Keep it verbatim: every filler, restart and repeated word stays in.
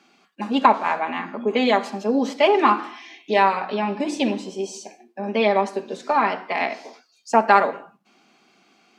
noh, igapäevane, aga kui teie jaoks on see uus teema ja, ja on küsimusi, siis on teie vastutus ka, et saate aru.